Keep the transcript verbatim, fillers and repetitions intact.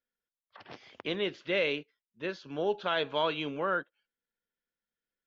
In its day, this multi-volume work